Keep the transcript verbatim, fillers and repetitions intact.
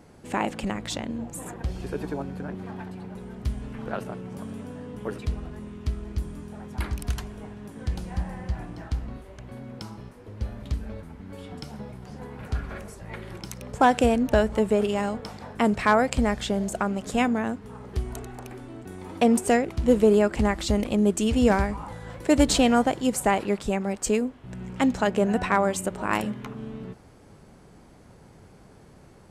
Five connections. She said fifty-one tonight? But that's not. What is it? Plug in both the video and power connections on the camera. Insert the video connection in the D V R for the channel that you've set your camera to, and plug in the power supply.